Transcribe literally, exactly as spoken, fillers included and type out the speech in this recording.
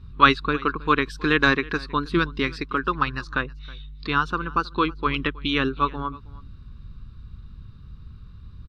Y square equal to four x के लिए directors कौन सी बनती है, एक्स इक्वल टू माइनस का है। तो यहाँ से अपने पास कोई पॉइंट है पी अल्फा कोमा